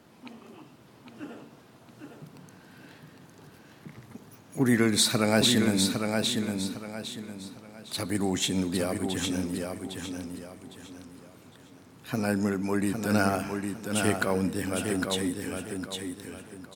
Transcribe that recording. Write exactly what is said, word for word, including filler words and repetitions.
우리를 사랑하시는 우리를 사랑하시는 사랑하시는 자비로우신 우리 아버지 하나님, 아버지 하나님, 하나님을 멀리 떠나 죄 가운데 행하던 저희들